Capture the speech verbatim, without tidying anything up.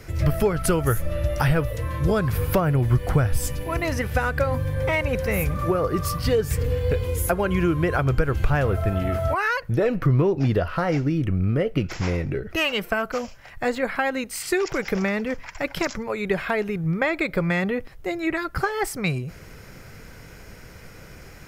Before it's over, I have one final request. What is it, Falco? Anything. Well, it's just... I want you to admit I'm a better pilot than you. What? Then promote me to High Lead Mega Commander. Dang it, Falco. As your High Lead Super Commander, I can't promote you to High Lead Mega Commander, then you'd outclass me.